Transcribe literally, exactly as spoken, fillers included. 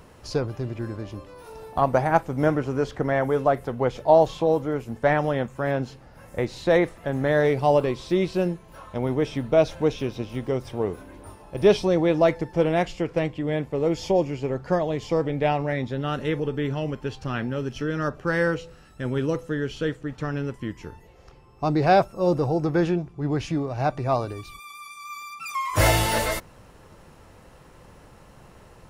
seventh Infantry Division. On behalf of members of this command, we'd like to wish all soldiers and family and friends a safe and merry holiday season, and we wish you best wishes as you go through. Additionally, we'd like to put an extra thank you in for those soldiers that are currently serving downrange and not able to be home at this time. Know that you're in our prayers, and we look for your safe return in the future. On behalf of the whole division, we wish you a happy holidays.